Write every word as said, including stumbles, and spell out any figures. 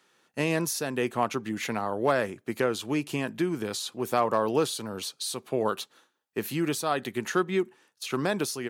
and send a contribution our way, because we can't do this without our listeners' support. If you decide to contribute, it's tremendously